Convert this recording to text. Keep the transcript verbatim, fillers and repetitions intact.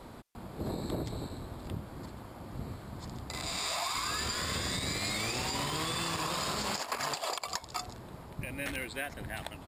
And then there's that that happened.